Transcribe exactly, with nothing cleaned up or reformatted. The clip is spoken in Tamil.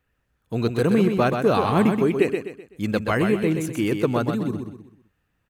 உங்க திறமையை பார்த்து ஆடி போயிட்டேன். இந்த பழைய டைல்ஸ்க்கு ஏத்த மாதிரி ஒரு